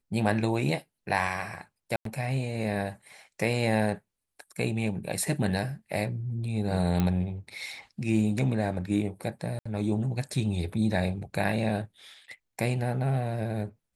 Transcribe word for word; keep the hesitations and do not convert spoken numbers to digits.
Nhưng mà anh lưu ý á, là trong cái ờ, cái ờ, cái email mình gửi sếp mình á, em như là mình ghi giống như là mình ghi một cách ờ, nội dung nó một cách chuyên nghiệp, với lại một cái ờ, cái nó nó